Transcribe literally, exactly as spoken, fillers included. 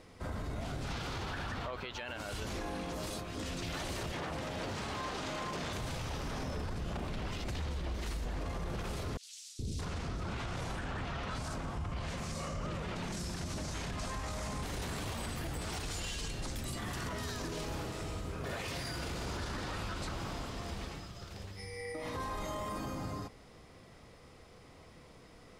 Okay, Jenna has it.